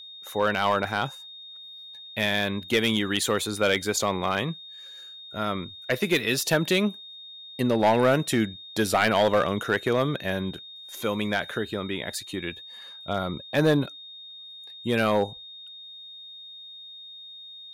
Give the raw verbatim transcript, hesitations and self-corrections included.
for an hour and a half and giving you resources that exist online. Um, I think it is tempting in the long run to design all of our own curriculum and filming that curriculum being executed. Um, and then, you know,